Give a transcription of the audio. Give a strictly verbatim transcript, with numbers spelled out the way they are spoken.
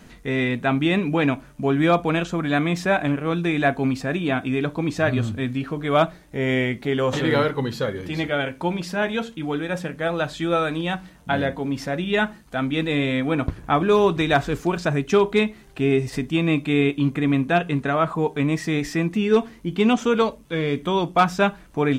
Eh, también, bueno, volvió a poner sobre la mesa el rol de la comisaría y de los comisarios. Mm. Eh, dijo que va, eh, que los... Tiene que haber comisarios. Tiene dice. que haber comisarios y volver a acercar la ciudadanía a mm. la comisaría. También, eh, bueno, habló de las fuerzas de choque, que se tiene que incrementar en trabajo en ese sentido y que no solo eh, todo pasa por el